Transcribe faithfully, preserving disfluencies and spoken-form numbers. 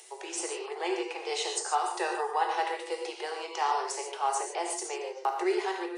Obesity-related conditions cost over one hundred fifty billion dollars and cause an estimated three hundred